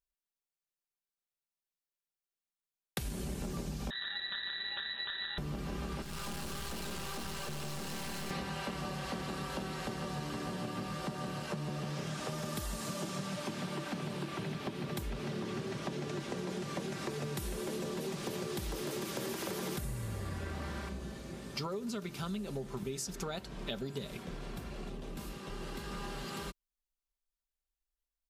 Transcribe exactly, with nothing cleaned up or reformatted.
Drones are becoming a more pervasive threat every day.